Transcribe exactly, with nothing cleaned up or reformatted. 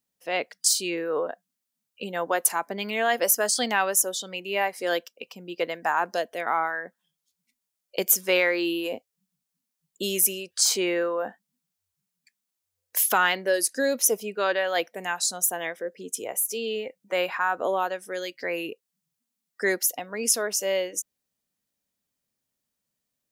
to, you know, what's happening in your life, especially now with social media. I feel like it can be good and bad, but there are, it's very easy to find those groups. If you go to like the National Center for P T S D, they have a lot of really great groups and resources.